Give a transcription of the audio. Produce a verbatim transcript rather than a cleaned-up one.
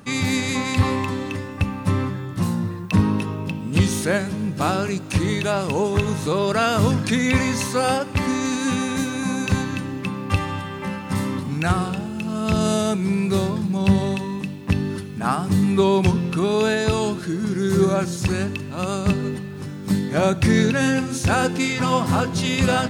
二千馬力が大空を切り裂く何度も何度も声を震わせた百年先のはちが